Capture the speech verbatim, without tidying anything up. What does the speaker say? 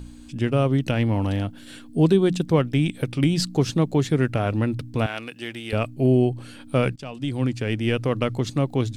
ਜਿਹੜਾ ਵੀ ਟਾਈਮ ਆਉਣਾ ਆ ਉਹਦੇ ਵਿੱਚ ਤੁਹਾਡੀ ਐਟਲੀਸਟ ਕੁਛ ਨਾ ਕੁਛ ਰਿਟਾਇਰਮੈਂਟ ਪਲਾਨ ਜਿਹੜੀ ਆ ਉਹ ਚੱਲਦੀ ਹੋਣੀ ਚਾਹੀਦੀ ਆ। ਤੁਹਾਡਾ ਕੁਛ ਨਾ ਕੁਛ